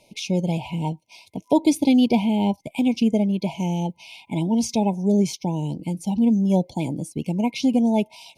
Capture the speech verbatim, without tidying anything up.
make sure that I have the focus that I need to have, the energy that I need to have, and I want to start off really strong. And so I'm going to meal plan this week. I'm actually going to like